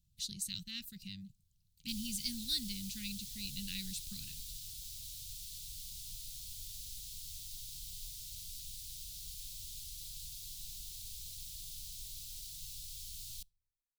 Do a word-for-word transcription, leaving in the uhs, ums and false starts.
actually South African, and he's in London trying to create an Irish product.